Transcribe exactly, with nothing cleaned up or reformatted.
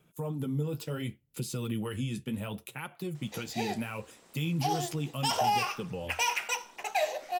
from the military facility where he has been held captive because he is now dangerously unpredictable.